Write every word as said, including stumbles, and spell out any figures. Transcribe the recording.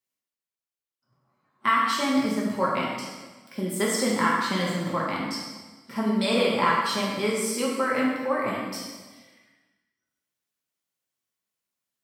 Action is important. Consistent action is important. Committed action is super important.